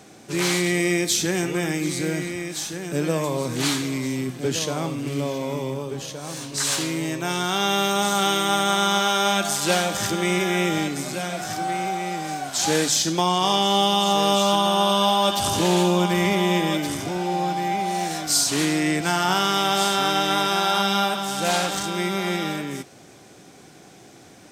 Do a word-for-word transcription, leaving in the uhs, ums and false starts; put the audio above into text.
دید شنیزه الهی بشملا سینت زخمی چشمات خونی سینت زخمی